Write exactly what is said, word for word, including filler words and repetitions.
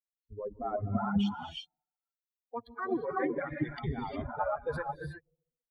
vagy bármi mást, ott nem volt egyáltalán kínálat. Tehát ezek, ezek